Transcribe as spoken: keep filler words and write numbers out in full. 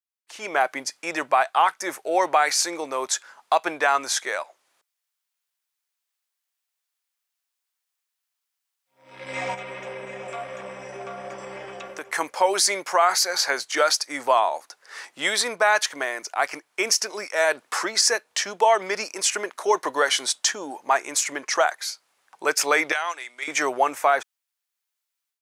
key mappings either by octave or by single notes up and down the scale. The composing process has just evolved. Using batch commands, I can instantly add preset two-bar MIDI instrument chord progressions to my instrument tracks. Let's lay down a major one five